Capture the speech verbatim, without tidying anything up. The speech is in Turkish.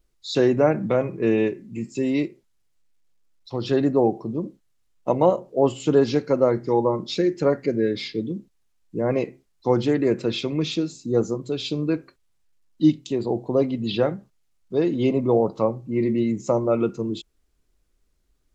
Şeyden ben e, liseyi Kocaeli'de okudum. Ama o sürece kadarki olan şey Trakya'da yaşıyordum. Yani Kocaeli'ye taşınmışız, yazın taşındık. İlk kez okula gideceğim ve yeni bir ortam, yeni bir insanlarla tanışacağım.